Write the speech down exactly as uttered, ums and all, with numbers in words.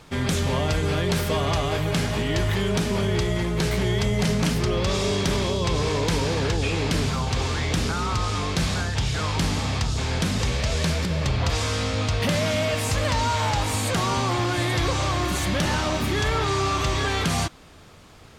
Twilight fire, you can play the king's role. It's not so real, the smell of you.